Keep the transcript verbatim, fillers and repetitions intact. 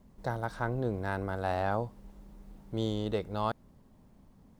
กาลครั้งหนึ่งนานมาแล้วมีเด็กน้อย